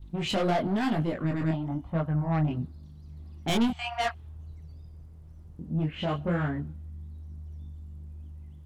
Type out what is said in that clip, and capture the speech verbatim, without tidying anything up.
You shall let none of it remain until the morning. Anything that you shall burn.